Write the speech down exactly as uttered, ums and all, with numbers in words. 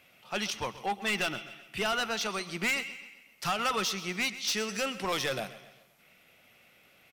Haliçport, Ok Meydanı, Piyadepaşa gibi, Tarlabaşı gibi çılgın projeler.